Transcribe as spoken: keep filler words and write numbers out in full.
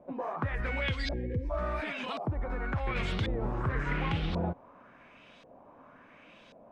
That's the way we live the world. I'm sicker than an oil spill. Say she won't, but I